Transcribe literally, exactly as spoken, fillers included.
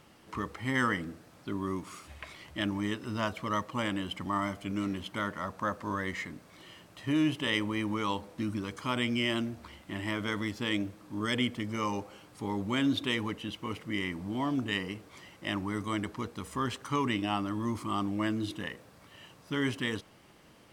preparing the roof. And we, that's what our plan is tomorrow afternoon, to start our preparation. Tuesday, we will do the cutting in and have everything ready to go for Wednesday, which is supposed to be a warm day, and we're going to put the first coating on the roof on Wednesday. Thursday is